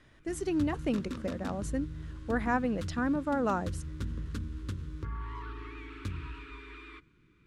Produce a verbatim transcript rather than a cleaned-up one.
"Visiting nothing," declared Allison. "We're having the time of our lives."